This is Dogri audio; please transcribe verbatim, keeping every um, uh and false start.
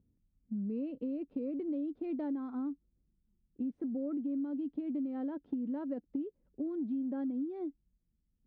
में एह् खेढ नेईं खेढा ना आं। इस बोर्ड गेमा गी खेढने आह्ला खीरला व्यक्ति हून जींदा नेईं ऐ।